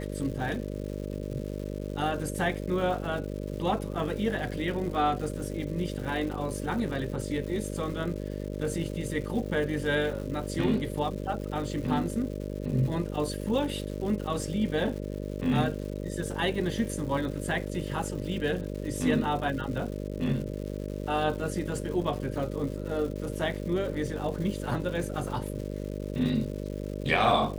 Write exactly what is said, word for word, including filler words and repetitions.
zum Teil. Äh, das zeigt nur, äh, dort aber ihre Erklärung war, dass das eben nicht rein aus Langeweile passiert ist, sondern dass sich diese Gruppe, diese Nation mhm. geformt hat an Schimpansen mhm. und aus Furcht und aus Liebe mhm. äh, dieses eigene schützen wollen. Und da zeigt sich, Hass und Liebe ist sehr mhm. nah beieinander, mhm. äh, dass sie das beobachtet hat. Und äh, das zeigt nur, wir sind auch nichts anderes als Affen. Mhm. Ja,